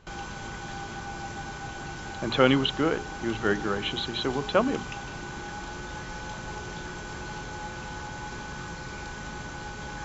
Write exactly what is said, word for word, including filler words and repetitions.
And Tony was good. He was very gracious. He said, well, tell me.